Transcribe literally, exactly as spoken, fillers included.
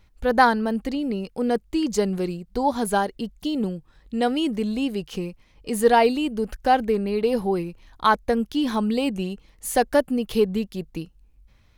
ਪ੍ਰਧਾਨ ਮੰਤਰੀ ਨੇ ਉਨੱਤੀ ਜਨਵਰੀ ਦੋ ਹਜ਼ਾਰ ਇੱਕੀ ਨੂੰ ਨਵੀਂ ਦਿੱਲੀ ਵਿਖੇ ਇਜ਼ਰਾਈਲੀ ਦੂਤਘਰ ਦੇ ਨੇੜੇ ਹੋਏ ਆਤੰਕੀ ਹਮਲੇ ਦੀ ਸਖ਼ਤ ਨਿਖੇਧੀ ਕੀਤੀ।